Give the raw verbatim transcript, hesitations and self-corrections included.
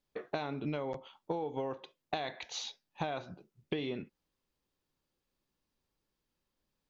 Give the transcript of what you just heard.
and no overt acts had been